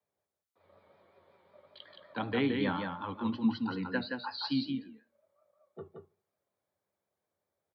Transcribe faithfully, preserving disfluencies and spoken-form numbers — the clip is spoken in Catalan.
També hi ha alguns mustalites a Síria.